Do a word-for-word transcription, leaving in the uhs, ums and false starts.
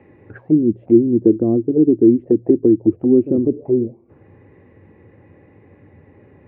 gëthimi i çlirimit të gazeve do të ishte tepër i kushtueshëm